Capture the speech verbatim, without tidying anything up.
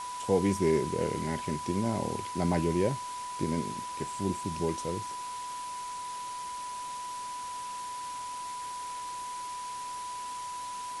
hobbies de, de en Argentina, o la mayoría, tienen que full fútbol, ¿sabes?